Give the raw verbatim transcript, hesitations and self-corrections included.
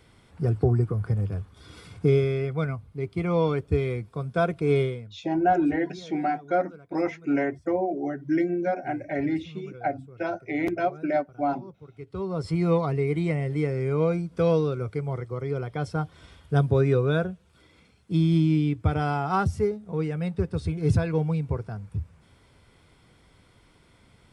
y al público en general. Eh, bueno, le quiero este, contar que Senna led Schumacher, Prost, Leto, Wendlinger and Alesi at the end of lap one. Porque todo ha sido alegría en el día de hoy, todos los que hemos recorrido la casa la han podido ver. Y para A C E, obviamente, esto es algo muy importante.